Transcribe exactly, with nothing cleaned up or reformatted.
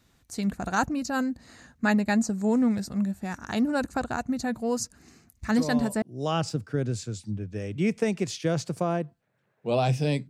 zehn Quadratmetern. Meine ganze Wohnung ist ungefähr hundert Quadratmeter groß. Kann ich dann tatsächlich... Lots of criticism today. Do you think it's justified? Well, I think